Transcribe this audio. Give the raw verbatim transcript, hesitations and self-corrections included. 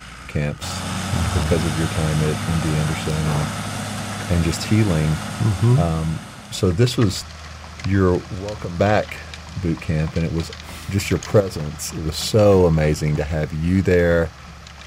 camps because of your time at M D Anderson and, and just healing. Mm-hmm. Um, so this was your welcome back boot camp, and it was just your presence. It was so amazing to have you there